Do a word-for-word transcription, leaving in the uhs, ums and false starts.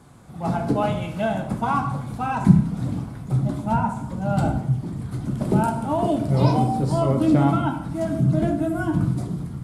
บ่หันปล่อยอีกเนอะฟาดฟาดฟาดเออฟาดโอ้โอ้โอ้ขึ้นมาขึ้นขึ้นมา